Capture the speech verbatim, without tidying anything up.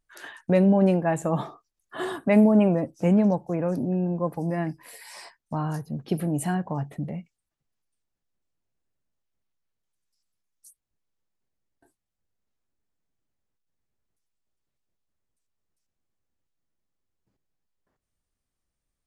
맥모닝 가서 맥모닝 메- 메뉴 먹고 이런 거 보면 와, 좀 기분 이상할 것 같은데.